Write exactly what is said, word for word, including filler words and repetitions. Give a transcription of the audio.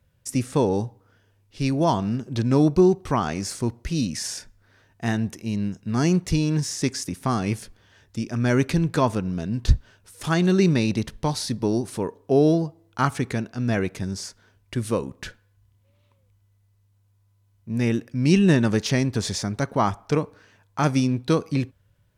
sixty-four, he won the Nobel Prize for Peace, and in nineteen sixty-five, the American government finally made it possible for all African Americans to vote. Nel millenovecentosessantaquattro ha vinto il